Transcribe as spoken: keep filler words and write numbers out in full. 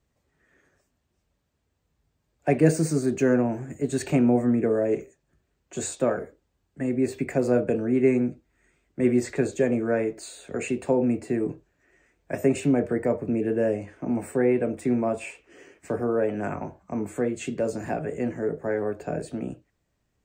I guess this is a journal. It just came over me to write. Just start. Maybe it's because I've been reading. Maybe it's because Jenny writes, or she told me to. I think she might break up with me today. I'm afraid I'm too much for her right now. I'm afraid she doesn't have it in her to prioritize me.